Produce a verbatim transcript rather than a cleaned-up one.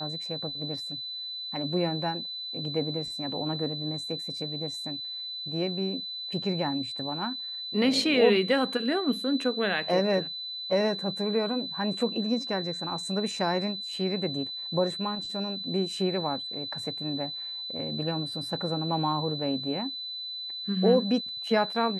birazcık şey yapabilirsin. Hani bu yönden gidebilirsin ya da ona göre bir meslek seçebilirsin diye bir fikir gelmişti bana. Ne Ee, o şiiriydi hatırlıyor musun? Çok merak evet ettim. evet hatırlıyorum. Hani çok ilginç gelecek sana. Aslında bir şairin şiiri de değil. Barış Manço'nun bir şiiri var e, kasetinde. E, biliyor musun? Sakız Hanım'a Mahur Bey diye. Hı hı. O bir tiyatral bir